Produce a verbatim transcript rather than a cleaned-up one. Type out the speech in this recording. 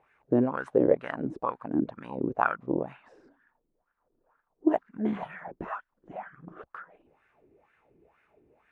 Then was there again spoken unto me without voice, What matter about their mockery?